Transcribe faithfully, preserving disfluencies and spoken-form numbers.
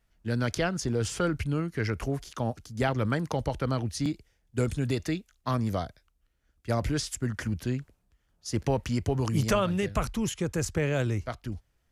Le Nokian, c'est le seul pneu que je trouve qui, qui garde le même comportement routier d'un pneu d'été en hiver. Puis en plus, si tu peux le clouter, c'est pas, puis il n'est pas bruyant. Il t'a emmené partout ce que tu espérais aller. Partout.